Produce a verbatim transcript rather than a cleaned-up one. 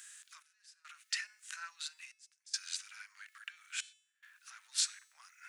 Of this, out of ten thousand instances that I might produce, I will cite one.